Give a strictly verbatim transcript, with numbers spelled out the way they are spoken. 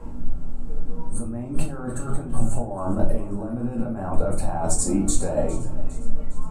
The main character can perform a limited amount of tasks each day.